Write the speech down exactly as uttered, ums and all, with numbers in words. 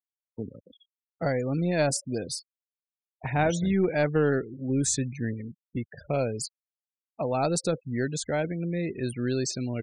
Alright, let me ask this. Have you ever lucid dreamed? Because a lot of the stuff you're describing to me is really similar